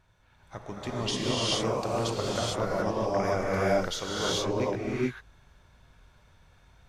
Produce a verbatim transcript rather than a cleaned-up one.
A continuació, presenta un espectacle de la Real que saluda el públic